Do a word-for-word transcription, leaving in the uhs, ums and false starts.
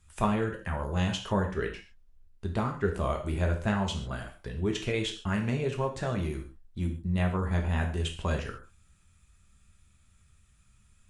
fired our last cartridge. The doctor thought we had a thousand left, in which case I may as well tell you, you never have had this pleasure.